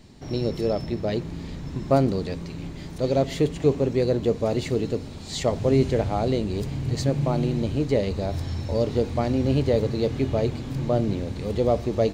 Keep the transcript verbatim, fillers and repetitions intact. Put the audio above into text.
नहीं होती और आपकी बाइक बंद हो जाती है। तो अगर आप स्विच के ऊपर भी अगर जब बारिश हो रही तो शॉपर ये चढ़ा लेंगे तो इसमें पानी नहीं जाएगा, और जब पानी नहीं जाएगा तो ये आपकी बाइक बंद नहीं होती। और जब आपकी बाइक